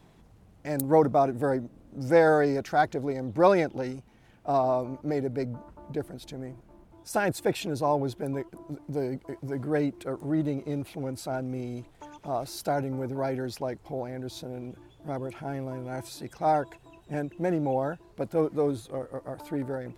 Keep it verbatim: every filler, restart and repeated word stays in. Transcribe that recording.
and wrote about it very, very attractively and brilliantly, uh, made a big difference to me. Science fiction has always been the, the, the great uh, reading influence on me, uh, starting with writers like Poul Anderson and Robert Heinlein and Arthur C. Clarke, and many more, but th those are, are three very important.